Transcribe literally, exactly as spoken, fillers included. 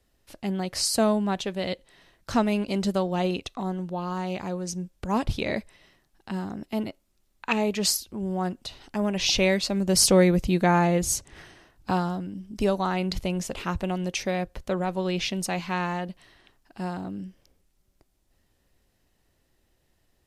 and like so much of it coming into the light on why I was brought here. Um, and I just want, I want to share some of the story with you guys, um, the aligned things that happened on the trip, the revelations I had, um,